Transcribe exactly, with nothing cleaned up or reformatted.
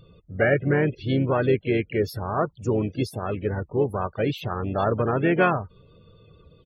Bat main theme والے cake کے ساتھ جو ان کی سالگرہ کو واقعی شاندار بنا دے گا۔